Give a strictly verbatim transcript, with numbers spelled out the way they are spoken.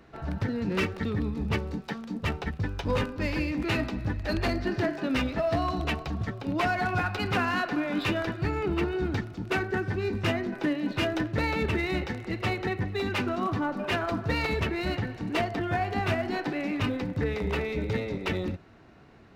Oh baby, and then she said to me, oh, what a rocking vibration, mm-hmm. Such a sweet sensation, baby, it made me feel so hot now, baby, let's reggae, reggae, baby, baby.